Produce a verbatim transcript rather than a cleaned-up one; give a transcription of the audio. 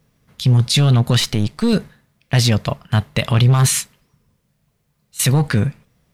気持ちを残していくラジオとなっております。すごく